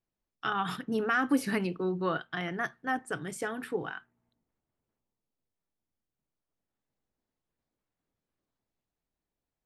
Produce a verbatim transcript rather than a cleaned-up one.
啊，你妈不喜欢你姑姑，哎呀，那那怎么相处啊？